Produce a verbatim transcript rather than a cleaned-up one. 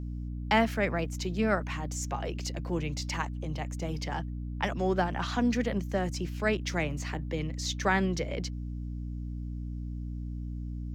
Air freight rates to Europe had spiked, according to T A C Index data, and more than one hundred thirty freight trains had been stranded.